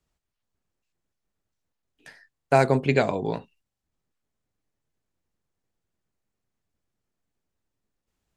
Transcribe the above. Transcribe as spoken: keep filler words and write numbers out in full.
Estaba complicado, po.